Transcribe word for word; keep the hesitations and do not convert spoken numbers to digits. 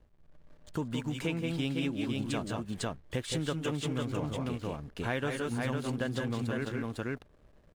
또 미국 행기 비행기 오르기 전 백신 접종 증명서와 함께 바이러스 음성 진단 증명서를